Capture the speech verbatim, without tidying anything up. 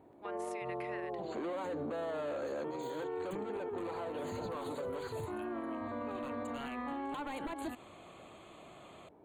one soon occurred. الواحد يعني كمل لك كل حاجة بس اسمع صوتك بس. All right, let's